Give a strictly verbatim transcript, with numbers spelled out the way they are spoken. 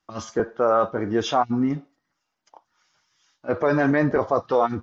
basket eh, per dieci anni e poi nel mentre ho fatto anche